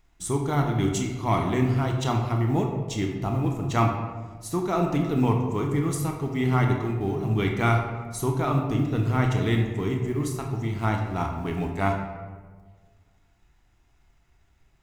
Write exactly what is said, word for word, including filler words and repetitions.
Số ca được điều trị khỏi lên hai trăm hai mươi mốt, chiếm tám mươi mốt phần trăm. Số ca âm tính lần một với virus SARS-xê o vê hai được công bố là mười ca. Số ca âm tính lần hai trở lên với virus SARS-xê o vê hai là mười một ca.